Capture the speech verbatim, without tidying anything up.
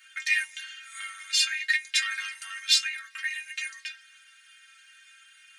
I did, uh, so you can try it out anonymously or create an account.